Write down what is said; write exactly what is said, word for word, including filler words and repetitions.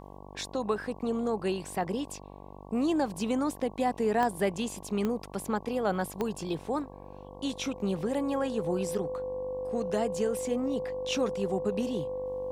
Чтобы хоть немного их согреть, Нина в девяносто пятый раз за десять минут посмотрела на свой телефон и чуть не выронила его из рук. Куда делся Ник, черт его побери?